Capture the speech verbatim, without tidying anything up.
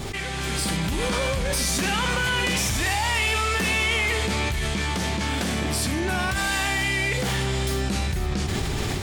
Somebody save me tonight.